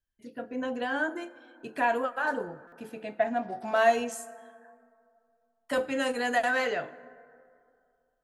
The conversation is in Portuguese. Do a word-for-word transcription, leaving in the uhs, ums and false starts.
entre Campina Grande e Caruaru, que fica em Pernambuco, mas Campina Grande é melhor.